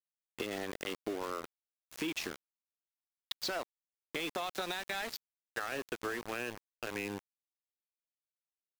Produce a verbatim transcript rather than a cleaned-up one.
in a four feature. So, any thoughts on that, guys? All right, it's a great win. I mean,